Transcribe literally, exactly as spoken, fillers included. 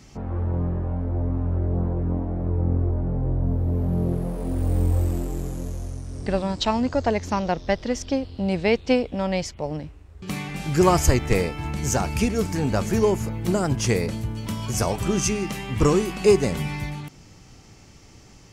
Градоначалникот Александар Петревски ни вети, но не исполни. Гласајте за Кирил Трендавилов Нанче. Заокружи број еден.